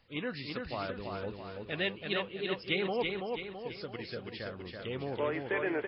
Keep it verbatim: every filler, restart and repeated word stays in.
energy supply of the world, and then, you know, it's game over. Game over. Somebody said in the chat room, game over. Well, he said in the